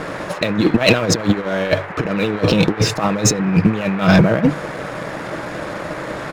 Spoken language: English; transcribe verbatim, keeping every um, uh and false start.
And you, right now as well, you are predominantly working with farmers in Myanmar, am I right?